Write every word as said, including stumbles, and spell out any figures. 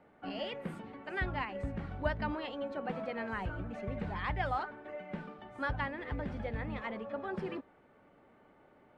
Eits, tenang guys. Buat kamu yang ingin coba jajanan lain, di sini juga ada loh. Makanan atau jajanan yang ada di Kebun Sirih